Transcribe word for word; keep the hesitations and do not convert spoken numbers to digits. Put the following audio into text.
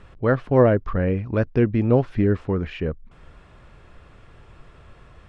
Wherefore I pray, let there be no fear for the ship.